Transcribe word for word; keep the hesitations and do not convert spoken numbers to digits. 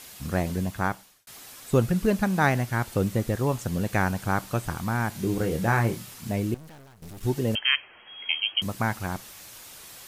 แรงด้วยนะครับส่วนเพื่อนๆท่านใดนะครับสนใจจะร่วมสนับสนุนรายการนะครับก็สามารถดูรายละเอียดได้ในลิงก์ยูทูบไปเลยมากๆครับ